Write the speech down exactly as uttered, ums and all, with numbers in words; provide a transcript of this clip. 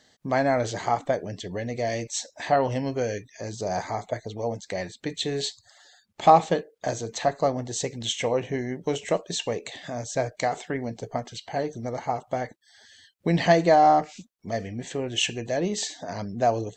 Maynard as a halfback went to Renegades. Harold Himmelberg as a halfback as well went to Gators Pitchers. Parfitt as a tackler went to Second Destroyed, who was dropped this week. Uh, South Guthrie went to Punters Paddock, another halfback. Win Hagar, maybe midfielder to Sugar Daddies. Um, that was